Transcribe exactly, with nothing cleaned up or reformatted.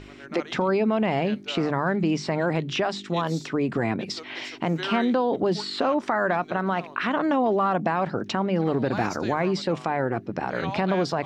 Victoria Monet, she's an R and B singer, had just won three Grammys. And Kendall was so fired up, and I'm like, I don't know a lot about her. Tell me a little bit about her. Why are you so fired up about her? And Kendall was like,